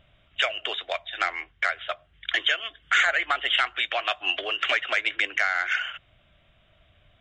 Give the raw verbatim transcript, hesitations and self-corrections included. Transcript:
ចុងទសវត្សរ៍ឆ្នាំเก้าสิบអញ្ចឹងហេតុអីបានតែឆ្នាំពីរពាន់ដប់ប្រាំបួនថ្មីថ្មីនេះមានការ